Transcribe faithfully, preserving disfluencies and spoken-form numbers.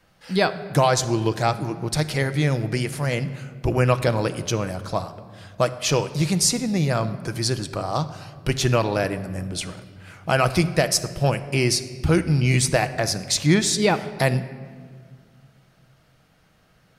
Yep. Guys will look up, we'll, we'll take care of you and we'll be your friend, but we're not going to let you join our club. Like, sure, you can sit in the um, the visitors bar, but you're not allowed in the members room. And I think that's the point, is Putin used that as an excuse. Yep. And